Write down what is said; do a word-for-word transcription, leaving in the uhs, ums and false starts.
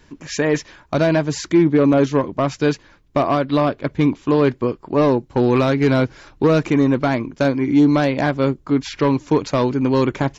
says, I don't have a Scooby on those Rockbusters, but I'd like a Pink Floyd book. Well, Paula, you know, working in a bank, don't you, you may have a good strong foothold in the world of capitalism.